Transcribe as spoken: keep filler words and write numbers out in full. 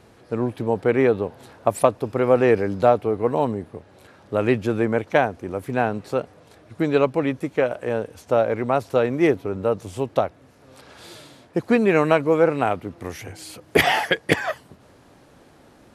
nell'ultimo periodo ha fatto prevalere il dato economico, la legge dei mercati, la finanza, e quindi la politica è, sta, è rimasta indietro, è andata sott'acqua e quindi non ha governato il processo.